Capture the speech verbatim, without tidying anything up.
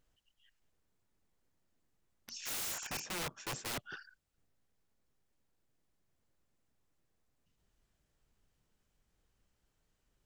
C'est ça, c'est ça.